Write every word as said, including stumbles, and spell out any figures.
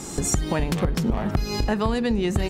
is pointing towards north. I've only been using